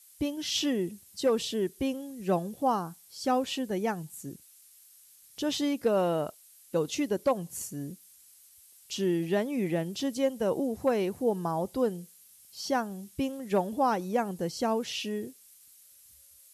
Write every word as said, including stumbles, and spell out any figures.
冰释就是冰融化消失的样子，这是一个有趣的动词，指人与人之间的误会或矛盾像冰融化一样的消失。